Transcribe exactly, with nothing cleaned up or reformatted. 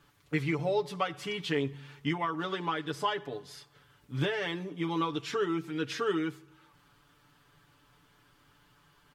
If you hold to my teaching, you are really my disciples. Then you will know the truth, and the truth